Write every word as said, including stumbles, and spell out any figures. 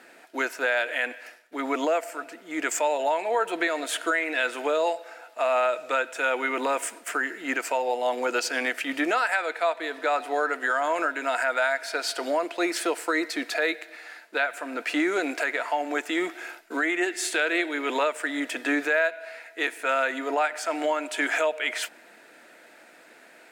with that. And we would love for you to follow along. The words will be on the screen as well, uh, but uh, we would love for you to follow along with us. And if you do not have a copy of God's Word of your own or do not have access to one, please feel free to take that from the pew and take it home with you. Read it, study it. We would love for you to do that. If uh, you would like someone to help explain